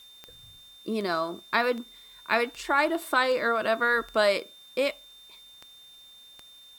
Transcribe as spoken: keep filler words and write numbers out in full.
you know, I would, I would try to fight or whatever, but it,